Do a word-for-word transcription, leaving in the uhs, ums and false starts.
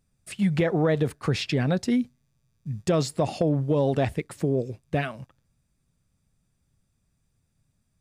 if you get rid of Christianity, does the whole world ethic fall down?